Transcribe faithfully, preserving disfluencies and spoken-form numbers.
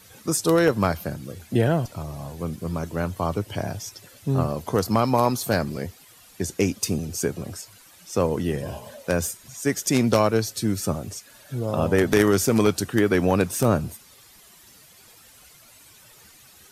the story of my family. Yeah. Uh, when, when my grandfather passed, mm. uh, of course, my mom's family is eighteen siblings. So, yeah, that's sixteen daughters, two sons. Wow. Uh, they, they were similar to Kriya. They wanted sons.